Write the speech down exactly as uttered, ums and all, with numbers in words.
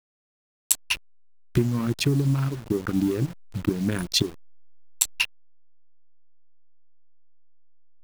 Pingo acoli maro guru lyel i dwe me acel